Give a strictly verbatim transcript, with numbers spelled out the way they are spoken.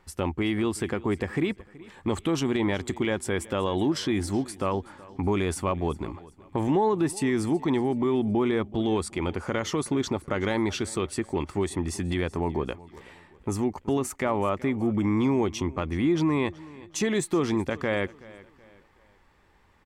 Там появился какой-то хрип, но в то же время артикуляция стала лучше и звук стал более свободным. В молодости звук у него был более плоским, это хорошо слышно в программе шестьсот секунд восемьдесят девятого года. Звук плосковатый, губы не очень подвижные, челюсть тоже не такая